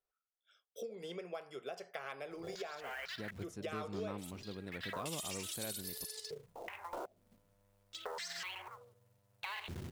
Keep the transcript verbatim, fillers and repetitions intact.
พรุ่งนี้มันวันหยุดราชการนะรู้หรือยังหยุดยาวด้วย нам можливо не виглядало, але всередині